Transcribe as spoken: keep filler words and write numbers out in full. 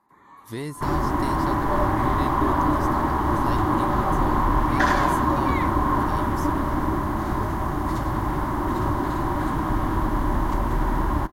ウェイザー自転車道路のレポートでした。サイクリングツアー警戒スタートタイムする。